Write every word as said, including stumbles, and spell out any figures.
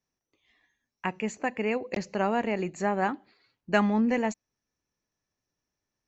Aquesta creu es troba realitzada damunt de la